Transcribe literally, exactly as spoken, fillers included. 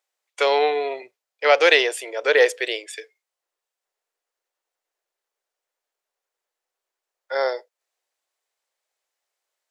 Então, eu adorei, assim, adorei a experiência. Ah,